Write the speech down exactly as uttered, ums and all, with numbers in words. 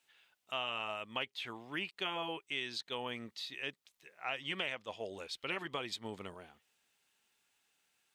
Uh, Mike Tirico is going to. It, uh, you may have the whole list, but everybody's moving around.